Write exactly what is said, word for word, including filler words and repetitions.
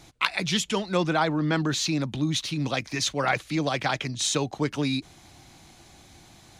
I, I just don't know that I remember seeing a Blues team like this where I feel like I can so quickly